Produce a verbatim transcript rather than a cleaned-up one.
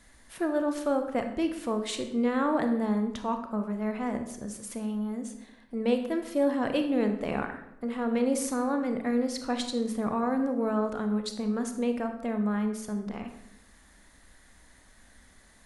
For little folk that big folk should now and then talk over their heads, as the saying is, and make them feel how ignorant they are, and how many solemn and earnest questions there are in the world on which they must make up their minds some day.